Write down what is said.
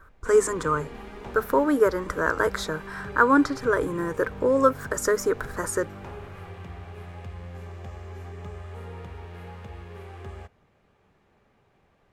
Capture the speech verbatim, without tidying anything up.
Please enjoy. Before we get into that lecture, I wanted to let you know that all of Associate Professor